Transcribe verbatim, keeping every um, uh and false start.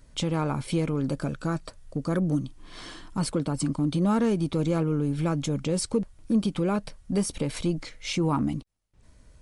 cereala fierul de călcat cu cărbuni. Ascultați în continuare editorialul lui Vlad Georgescu, intitulat Despre frig și oameni.